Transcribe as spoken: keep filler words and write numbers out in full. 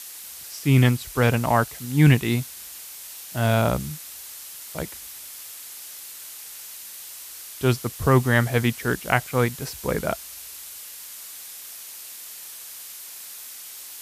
seen and spread in our community. Um, like, does the program Heavy Church actually display that?